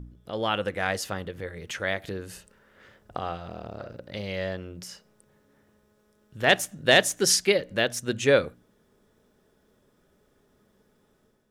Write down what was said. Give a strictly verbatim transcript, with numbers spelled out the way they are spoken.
a lot of the guys find it very attractive. Uh, and that's that's the skit. That's the joke.